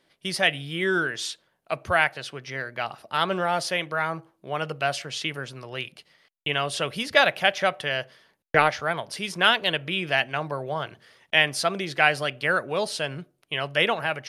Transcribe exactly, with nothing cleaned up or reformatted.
He's had years of practice with Jared Goff. Amon-Ra Saint Brown, one of the best receivers in the league. You know, so he's got to catch up to Josh Reynolds. He's not going to be that number one. And some of these guys like Garrett Wilson, you know, they don't have a